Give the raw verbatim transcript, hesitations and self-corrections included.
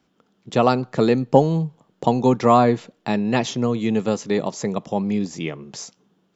Jalan Kelempong, Punggol Drive and National University of Singapore Museums.